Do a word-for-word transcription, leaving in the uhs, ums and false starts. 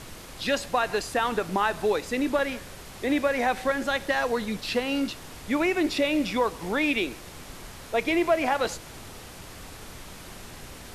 just by the sound of my voice. Anybody, anybody have friends like that where you change? You even change your greeting. Like anybody have a